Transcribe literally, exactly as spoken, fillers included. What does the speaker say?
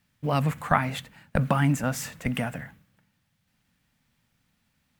love of Christ that binds us together.